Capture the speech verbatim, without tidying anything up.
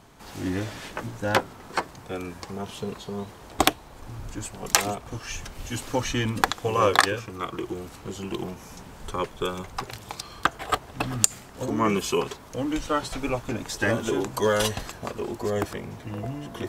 So yeah, that. Then nav sensor. Just like that. Just push, just push in, pull yeah, out. Yeah. Pushing that little. There's a little tab there. Mm. Come around this side. I wonder if there has to be like an extension. That little grey, that little grey thing. Mm-hmm. Just click